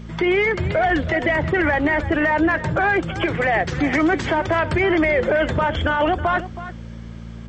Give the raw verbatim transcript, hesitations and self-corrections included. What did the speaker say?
Deyib öz dedəsir və nəsillərinə öz küfrə gücümüz çata bilmir öz başınalığı baş.